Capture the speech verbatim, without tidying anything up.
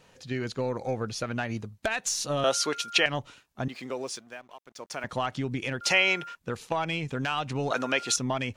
to do is go over to seven ninety The Bets, uh, switch the channel, and you can go listen to them up until ten o'clock. You'll be entertained. They're funny. They're knowledgeable, and they'll make you some money.